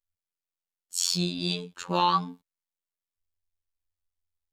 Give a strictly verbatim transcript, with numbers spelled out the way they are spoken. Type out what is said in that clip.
起床，